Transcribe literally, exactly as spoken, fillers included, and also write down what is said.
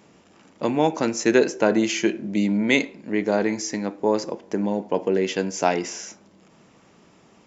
a more considered study should be made regarding Singapore's optimal population size